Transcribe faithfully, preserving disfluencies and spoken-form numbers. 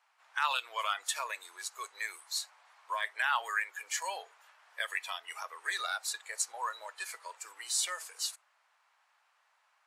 Alan, what I'm telling you is good news. Right now we're in control. Every time you have a relapse, it gets more and more difficult to resurface.